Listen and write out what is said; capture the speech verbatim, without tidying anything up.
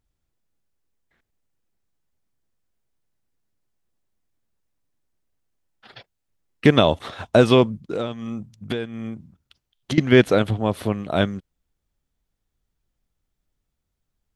Genau. Also, ähm, wenn gehen wir jetzt einfach mal von einem